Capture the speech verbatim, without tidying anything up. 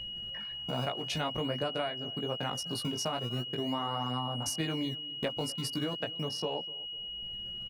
Hra určená pro Mega Drive z roku devatenáct set osmdesát devět, kterou má na svědomí japonský studio Technosoft.